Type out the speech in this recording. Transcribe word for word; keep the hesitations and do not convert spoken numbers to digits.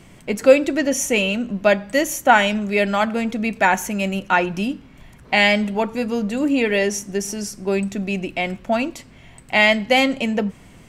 It's going to be the same, but this time we are not going to be passing any I D. And what we will do here is this is going to be the endpoint. And then in the